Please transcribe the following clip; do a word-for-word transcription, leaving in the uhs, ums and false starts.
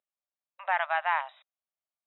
Barbadas.